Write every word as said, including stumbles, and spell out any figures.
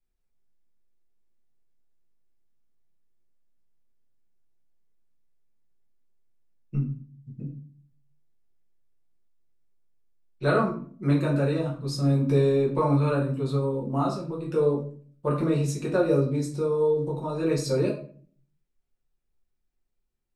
Mm, ujú. Claro, me encantaría. Justamente podemos hablar incluso más un poquito, porque me dijiste que te habías visto un poco más de la historia.